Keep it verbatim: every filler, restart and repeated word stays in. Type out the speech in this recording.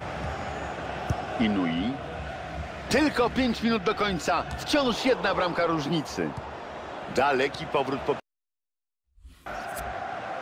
Inui. Tylko pięć minut do końca. Wciąż jedna bramka różnicy. Daleki powrót po